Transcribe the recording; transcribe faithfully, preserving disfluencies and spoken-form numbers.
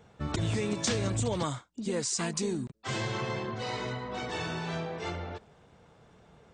你愿意这样做吗 ？Yes, I do.